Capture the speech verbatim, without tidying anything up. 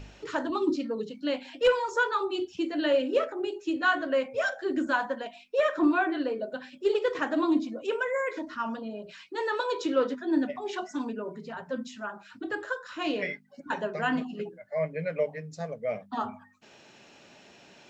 Kadamang Jilo Chicle, even son of me Tidale, Yak me Tidadale, Yak Gazadale, Yak Murdale, Illicat Hadamang Jilo, Immered Harmony, then among Chilogican and the punk shop some Milogi at the run, but the cock higher at the run. Oh, then a login Salaga.